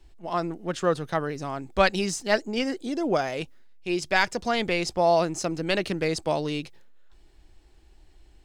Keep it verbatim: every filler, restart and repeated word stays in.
on which road to recovery he's on. But he's neither, either way, he's back to playing baseball in some Dominican baseball league.